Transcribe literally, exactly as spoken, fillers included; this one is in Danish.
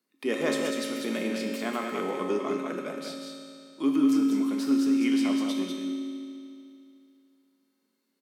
Det er her, socialisme finder en af sine kerneopgaver og vedvarende relevans. Udvidelse af demokratiet til hele samfundslivet.